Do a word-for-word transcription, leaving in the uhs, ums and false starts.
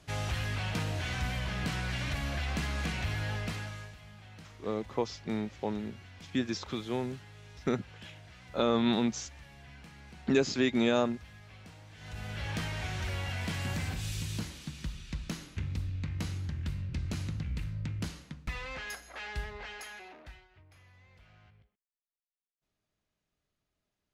Äh, Kosten von viel Diskussion. ähm, und deswegen, ja.